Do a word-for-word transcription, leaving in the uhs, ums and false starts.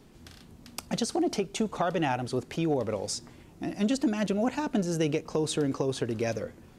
I just want to take two carbon atoms with p orbitals, and, and just imagine what happens as they get closer and closer together.